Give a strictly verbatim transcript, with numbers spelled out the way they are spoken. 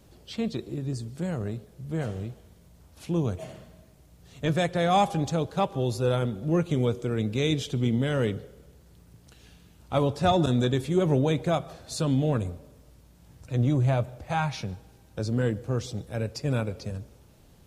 change it. It is very, very fluid. In fact, I often tell couples that I'm working with that are engaged to be married, I will tell them that if you ever wake up some morning and you have passion as a married person at a ten out of ten,